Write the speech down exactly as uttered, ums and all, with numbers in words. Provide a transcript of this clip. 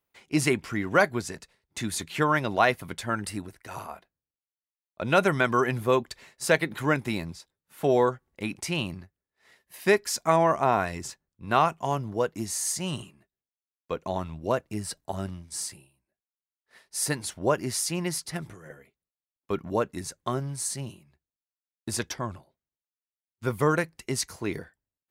is a prerequisite to securing a life of eternity with God. Another member invoked Second Corinthians four eighteen. Fix our eyes not on what is seen, but on what is unseen. Since what is seen is temporary, but what is unseen is eternal. The verdict is clear.